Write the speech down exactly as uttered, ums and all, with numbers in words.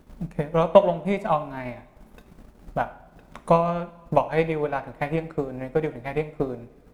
โอเคแล้วตกลงพี่จะเอาไงอ่ะแบบก็บอกให้ดิวเวลาถึงแค่เที่ยงคืนนี่ก็ดิวถึงแค่เที่ยงคืน